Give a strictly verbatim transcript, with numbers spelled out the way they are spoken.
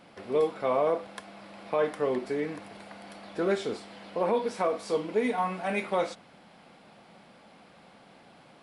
Low carb, high protein, delicious. Well, I hope this helps somebody, and any questions